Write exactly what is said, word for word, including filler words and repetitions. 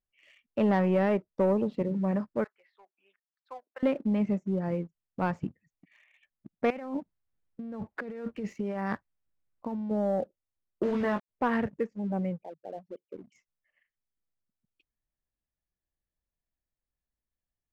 en la vida de todos los seres humanos porque suple, suple necesidades básicas. Pero no creo que sea como una parte fundamental para ser feliz.